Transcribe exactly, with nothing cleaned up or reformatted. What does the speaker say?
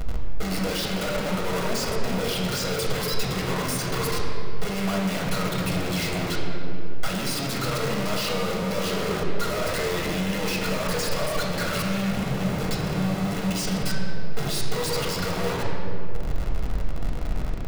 Значит, не надо много вопросов, и дальше касается просто типа информации, просто понимания, как другие люди живут. А есть люди, которым наша даже краткая или не очень краткая справка никак не объяснит. То есть просто разговор.